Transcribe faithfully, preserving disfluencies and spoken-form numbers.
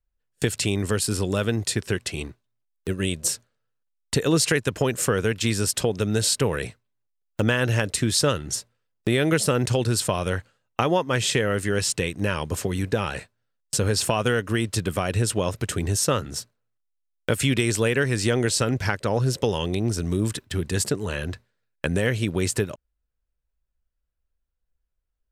fifteen, verses eleven to thirteen. It reads, "To illustrate the point further, Jesus told them this story. A man had two sons. The younger son told his father, 'I want my share of your estate now before you die.' So his father agreed to divide his wealth between his sons. A few days later, his younger son packed all his belongings and moved to a distant land, and there he wasted all